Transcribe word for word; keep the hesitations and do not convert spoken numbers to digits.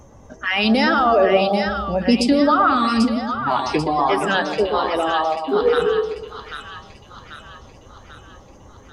I know, I know. It won't be too long. Not too long. It's not too long at all.